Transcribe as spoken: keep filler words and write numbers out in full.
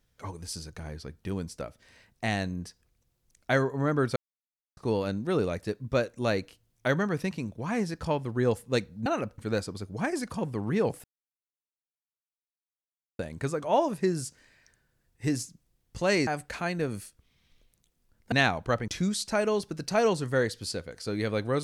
oh, this is a guy who's like doing stuff. And I remember it's school and really liked it, but like I remember thinking, why is it called The Real? Like not for this, I was like, why is it called The Real Thing? Because like all of his his plays have kind of now prepping two titles, but the titles are very specific. So you have like Rose